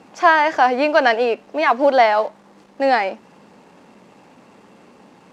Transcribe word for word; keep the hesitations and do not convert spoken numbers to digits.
ใช่ค่ะยิ่งกว่านั้นอีกไม่อยากพูดแล้วเหนื่อย